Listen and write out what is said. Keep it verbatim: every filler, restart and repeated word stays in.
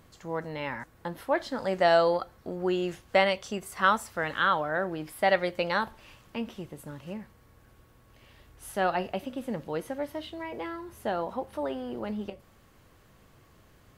extraordinaire. Unfortunately, though, we've been at Keith's house for an hour. We've set everything up, and Keith is not here. So I, I think he's in a voiceover session right now. So hopefully when he gets